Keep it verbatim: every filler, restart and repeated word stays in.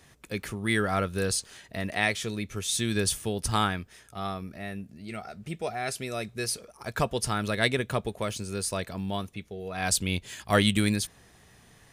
a career out of this and actually pursue this full time. Um, and, you know, people ask me like this a couple times. Like I get a couple questions of this like a month. People will ask me, are you doing this